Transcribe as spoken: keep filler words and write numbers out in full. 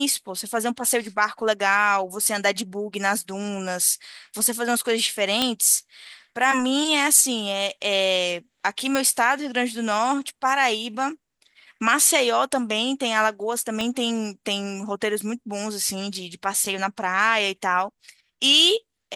isso, pô, você fazer um passeio de barco legal, você andar de bug nas dunas, você fazer umas coisas diferentes. Pra mim é assim, é, é aqui meu estado, Rio Grande do Norte, Paraíba, Maceió também tem, Alagoas também tem, tem roteiros muito bons assim de, de passeio na praia e tal. E